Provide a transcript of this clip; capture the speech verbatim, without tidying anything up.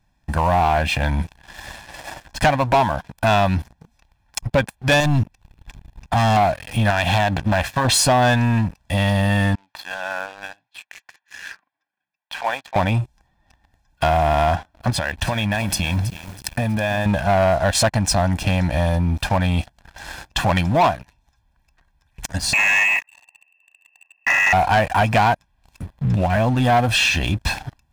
garage, and it's kind of a bummer. Um, but then, uh, you know, I had my first son in uh, twenty twenty. Uh, I'm sorry, twenty nineteen, and then uh, our second son came in twenty twenty-one. So, uh, I I got wildly out of shape